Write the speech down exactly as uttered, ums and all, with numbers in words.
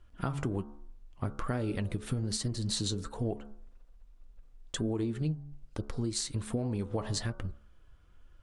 Afterward, I pray and confirm the sentences of the court. Toward evening, the police inform me of what has happened.